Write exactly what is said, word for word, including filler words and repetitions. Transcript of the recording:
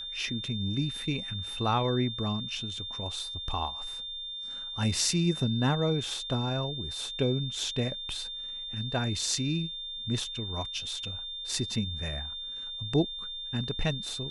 shooting leafy and flowery branches across the path. I see the narrow stile with stone steps, and I see Mister Rochester sitting there, a book and a pencil